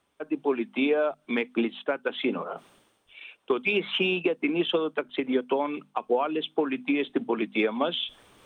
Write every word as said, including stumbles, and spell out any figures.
την πολιτεία με κλειστά τα σύνορα. Το τι ισχύει για την είσοδο ταξιδιωτών από άλλες πολιτείες στην πολιτεία μας